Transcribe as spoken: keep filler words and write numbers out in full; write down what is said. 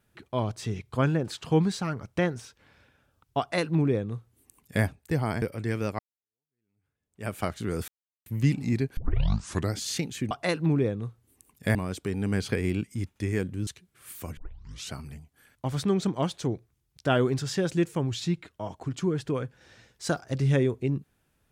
og til grønlandsk trommesang og dans og alt muligt andet. Ja, det har jeg, og det har været ret. Jeg har faktisk været vild i det, for der er sindssygt og alt muligt andet. Ja, meget spændende materiale i det her lydsk folkesamling. Og for sådan nogen som os to, der jo interesserer os lidt for musik og kulturhistorie, så er det her jo en